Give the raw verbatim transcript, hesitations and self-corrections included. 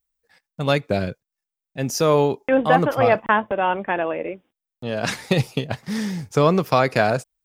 I like that. And so she was definitely po- a pass it on kind of lady. Yeah. yeah. So on the podcast,